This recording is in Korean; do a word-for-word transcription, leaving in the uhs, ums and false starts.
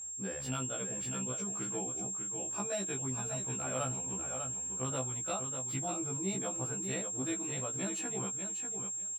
네. 지난달에 네. 공시된 거 쭉 긁어오고 긁어 판매되고 있는 상품 나열한 정도 나열한 정도 그러다 보니까 기본금리 몇 퍼센트에 우대금리 받으면 최고 몇 편 최고 몇 편